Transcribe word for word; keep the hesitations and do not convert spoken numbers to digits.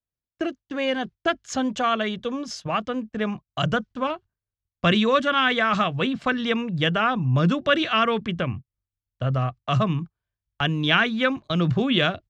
कर्तृत्वेन तत् सञ्चालयितुं स्वातन्त्र्यम् अदत्त्वा परियोजनायाः वैफल्यं यदा मदुपरि आरोपितं तदा अहम् अन्याय्यम् अनुभूय